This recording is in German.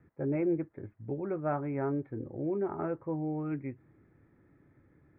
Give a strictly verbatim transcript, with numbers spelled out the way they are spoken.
Daneben gibt es Bowle-Varianten ohne Alkohol, die